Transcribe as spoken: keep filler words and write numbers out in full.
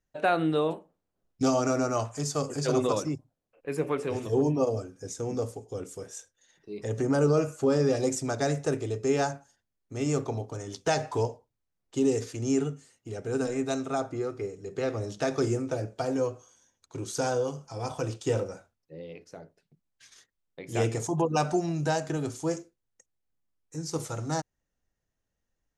Tratando No, no, no, no. Eso, el eso no segundo fue gol. así. Ese fue el El segundo gol. segundo gol, el segundo fu- gol fue ese. Sí. El primer gol fue de Alexis McAllister que le pega medio como con el taco, quiere definir y la pelota viene tan rápido que le pega con el taco y entra al palo cruzado abajo a la izquierda. Sí, exacto. Y el que Exacto. fue por la punta creo que fue Enzo Fernández.